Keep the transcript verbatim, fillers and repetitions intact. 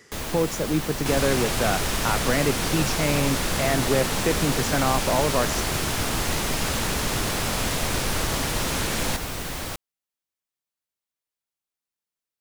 quotes that we put together with uh, uh, branded keychain and with fifteen percent off all of our